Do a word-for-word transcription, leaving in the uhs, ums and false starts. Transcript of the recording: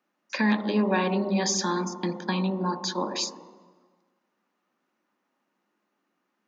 Currently writing new songs and planning more tours.